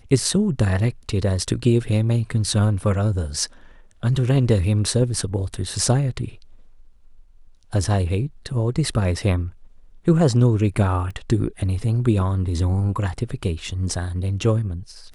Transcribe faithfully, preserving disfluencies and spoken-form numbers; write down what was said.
is so directed as to give him a concern for others and to render him serviceable to society. As I hate or despise him who has no regard to anything beyond his own gratifications and enjoyments.